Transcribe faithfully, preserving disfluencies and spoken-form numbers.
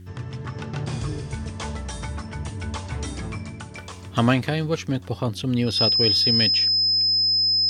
Համայնքային ոչ մեկ փոխանցում Նյու Սաթ Ուելսի մեջ